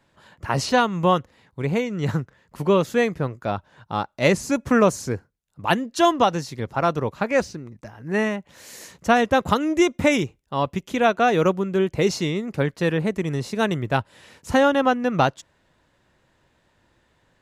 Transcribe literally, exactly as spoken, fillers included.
다시 한번 우리 혜인 양 국어 수행평가 아, S 플러스 만점 받으시길 바라도록 하겠습니다. 네. 자, 일단 광디페이 어, 비키라가 여러분들 대신 결제를 해드리는 시간입니다. 사연에 맞는 맞춤